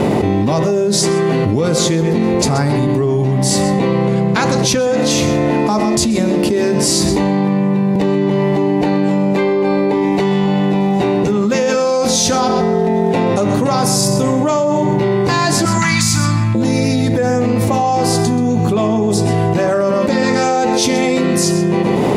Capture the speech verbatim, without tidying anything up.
Mothers worship tiny broods at the church of tea and kids. The little shop across the road has recently been forced to close. There are bigger chains